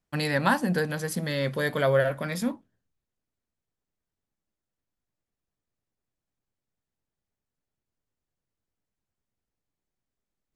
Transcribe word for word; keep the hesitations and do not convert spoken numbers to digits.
y demás, entonces no sé si me puede colaborar con eso.